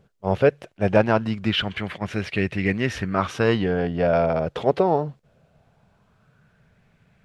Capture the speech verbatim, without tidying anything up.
En fait, la dernière Ligue des Champions française qui a été gagnée, c'est Marseille euh, il y a trente ans, hein.